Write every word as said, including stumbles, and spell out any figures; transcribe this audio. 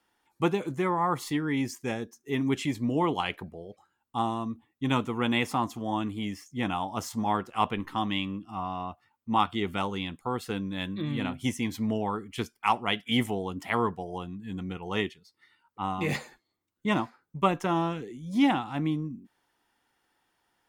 But there there are series that in which he's more likable. Um, you know, the Renaissance one, he's, you know, a smart, up and coming uh, Machiavellian person. And, mm. you know, he seems more just outright evil and terrible in, in the Middle Ages. Um, yeah. You know, but uh, yeah, I mean,